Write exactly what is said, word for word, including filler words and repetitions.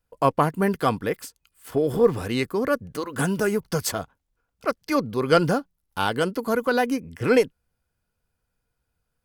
Apartment complex फोहोर भरिएको र दुर्गन्धयुक्त छ र त्यो दुर्गन्ध आगन्तुकहरूका लागि घृणित।